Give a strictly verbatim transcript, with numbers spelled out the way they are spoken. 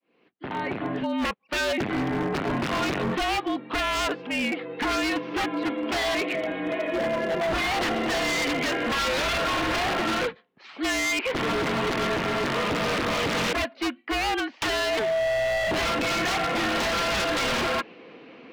Lying on my face, how you double cross me, how you're such a fake. We're the same, it's my own snake. What you gonna say?